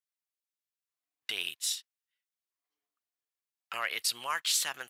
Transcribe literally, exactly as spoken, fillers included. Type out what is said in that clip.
dates. All right, it's March seventh